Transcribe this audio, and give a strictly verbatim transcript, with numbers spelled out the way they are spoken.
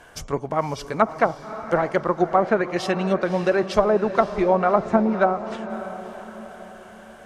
Nos preocupamos que nazca, pero hay que preocuparse de que ese niño tenga un derecho a la educación, a la sanidad.